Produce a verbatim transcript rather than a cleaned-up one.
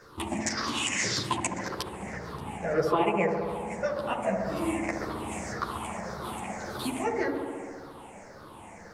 That was fine again. Keep walking. Keep walking.